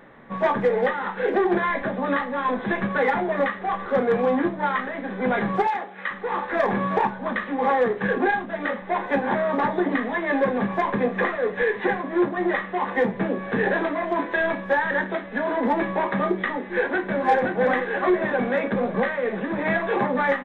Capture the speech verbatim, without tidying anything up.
Fucking wow. You mad cause when I rhyme sick say I wanna fuck him, and when you rhyme niggas be like, fuck, fuck him, fuck what you heard. Never ain't no fucking herb, I leave you laying in the fucking curb. Tell you when you fucking booth. And the rubber still sad at the funeral, fuck them too. Listen, homeboy, I'm here to make some grand. You hear? Alright.